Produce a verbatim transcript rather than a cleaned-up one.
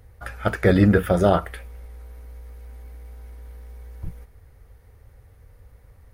Hat Gerlinde versagt?